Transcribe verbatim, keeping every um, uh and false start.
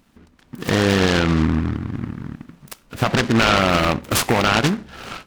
ε, θα πρέπει να σκοράρει